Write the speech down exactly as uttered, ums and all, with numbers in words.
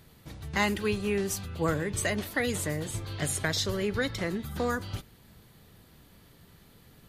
And we use words and phrases, especially written, for